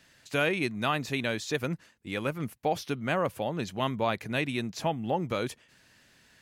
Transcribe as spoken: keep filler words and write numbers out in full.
Today, in nineteen oh seven, the eleventh Boston Marathon is won by Canadian Tom Longboat.